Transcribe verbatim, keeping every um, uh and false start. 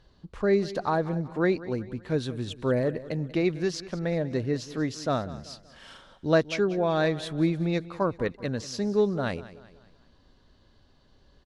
praised Ivan greatly because of his bread, and gave this command to his three sons: "Let your wives weave me a carpet in a single night."